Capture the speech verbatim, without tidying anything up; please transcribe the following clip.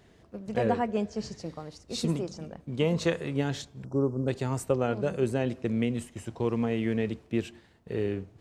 Bir de evet. daha genç yaş için konuştuk. İkisi Şimdi, için de. Genç yaş grubundaki hastalarda Hı. özellikle menisküsü korumaya yönelik bir e,